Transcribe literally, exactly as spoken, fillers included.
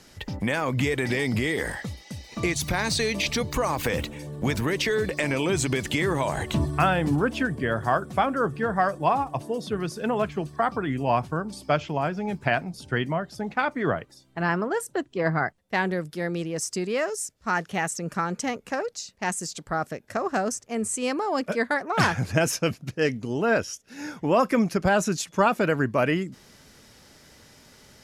Now get it in gear. It's Passage to Profit with Richard and Elizabeth Gearhart. I'm Richard Gearhart, founder of Gearhart Law, a full-service intellectual property law firm specializing in patents, trademarks, and copyrights. And I'm Elizabeth Gearhart, founder of Gear Media Studios, podcast and content coach, Passage to Profit co-host, and C M O at Gearhart Law. That's a big list. Welcome to Passage to Profit, everybody.